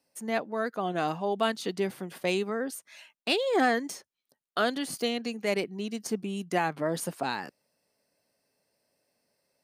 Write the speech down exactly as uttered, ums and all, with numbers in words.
network on a whole bunch of different favors and understanding that it needed to be diversified.